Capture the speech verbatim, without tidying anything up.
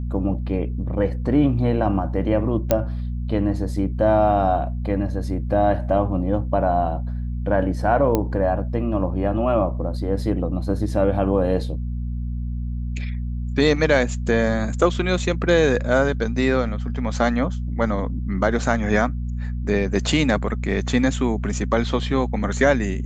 como que restringe la materia bruta que necesita, que necesita Estados Unidos para realizar o crear tecnología nueva, por así decirlo. No sé si sabes algo de eso. Sí, mira, este, Estados Unidos siempre ha dependido en los últimos años, bueno, varios años ya, de, de China, porque China es su principal socio comercial y,